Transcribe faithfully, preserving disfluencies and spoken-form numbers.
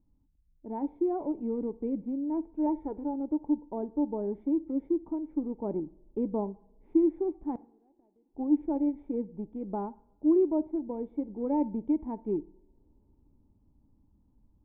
Russia ও ইউরোপে জিমন্যাস্টরা সাধারণত খুব অল্প বয়সেই প্রশিক্ষণ শুরু করে এবং শীর্ষস্থানীয়রা তাদের কৈশোরের শেষ দিকে বা কুড়ি বছর বয়সের গোড়ার দিকে থাকে।